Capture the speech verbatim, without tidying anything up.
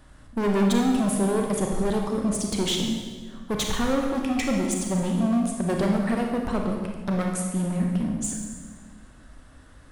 Religion considered as a political institution, which powerfully contributes to the maintenance of the democratic republic amongst the Americans.